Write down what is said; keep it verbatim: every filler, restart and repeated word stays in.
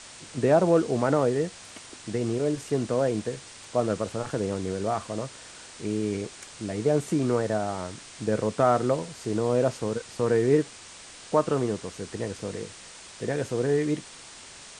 de árbol humanoide de nivel ciento veinte, cuando el personaje tenía un nivel bajo, ¿no? Y la idea en sí no era derrotarlo, sino era sobre, sobrevivir cuatro minutos, se tenía que sobrevivir. Tenía que sobrevivir